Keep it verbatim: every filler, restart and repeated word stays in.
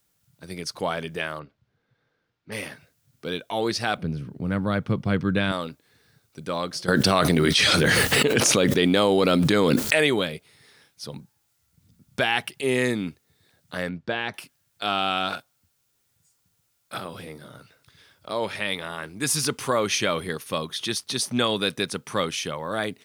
I think it's quieted down. Man, but it always happens. Whenever I put Piper down, the dogs start talking to each other. It's like they know what I'm doing. Anyway, so I'm back in. I am back. Uh, oh, hang on. Oh, hang on. This is a pro show here, folks. Just just know that it's a pro show, all right?